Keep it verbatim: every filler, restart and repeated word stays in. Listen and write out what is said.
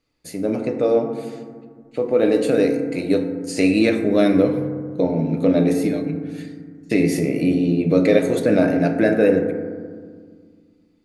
sino más que todo fue por el hecho de que yo seguía jugando con, con la lesión. Sí, sí, y porque era justo en la, en la planta del pie.